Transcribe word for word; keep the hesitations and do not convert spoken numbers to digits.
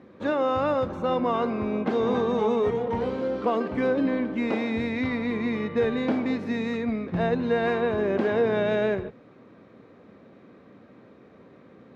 Zamandır kalk gönül gidelim bizim ellere.